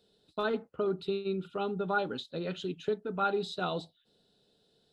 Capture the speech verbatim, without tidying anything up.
spike protein from the virus. They actually trick the body's cells